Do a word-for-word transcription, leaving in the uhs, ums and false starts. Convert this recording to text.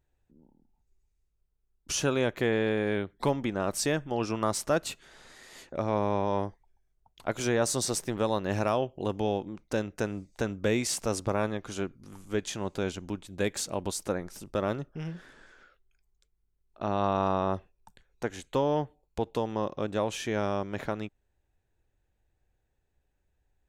všelijaké kombinácie môžu nastať. Uh, akože ja som sa s tým veľa nehral, lebo ten, ten, ten base, tá zbraň, akože väčšinou to je, že buď dex alebo strength zbraň. Mm-hmm. A takže to, potom ďalšia mechanika